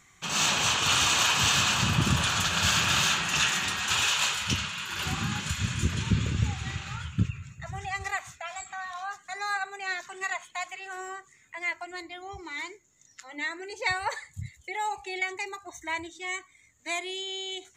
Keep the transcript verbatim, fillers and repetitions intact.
Wonder Woman. O, naamo ni siya, oh. Pero okay lang kay mapusla ni siya. Very